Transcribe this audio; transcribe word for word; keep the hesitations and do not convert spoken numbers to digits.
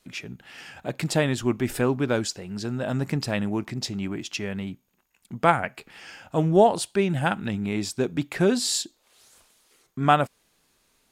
uh, containers would be filled with those things, and the, and the container would continue its journey back. And what's been happening is that because manufacturers